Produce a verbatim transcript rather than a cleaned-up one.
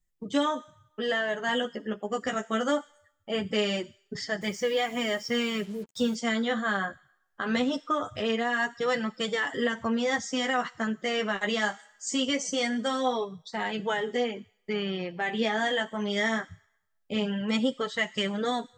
Yo, la verdad, lo que lo poco que recuerdo eh, de, o sea, de ese viaje de hace quince años a, a México era que, bueno, que ya la comida sí era bastante variada. Sigue siendo, o sea, igual de, de variada la comida en México, o sea, que uno